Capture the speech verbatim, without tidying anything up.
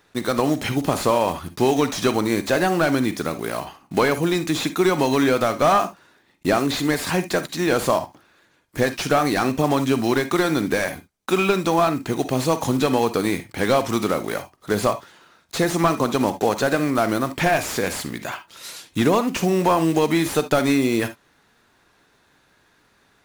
그러니까 너무 배고파서 부엌을 뒤져보니 짜장라면이 있더라고요. 뭐에 홀린 듯이 끓여 먹으려다가 양심에 살짝 찔려서 배추랑 양파 먼저 물에 끓였는데 끓는 동안 배고파서 건져 먹었더니 배가 부르더라고요. 그래서 채소만 건져 먹고 짜장라면은 패스했습니다. 이런 총방법이 있었다니.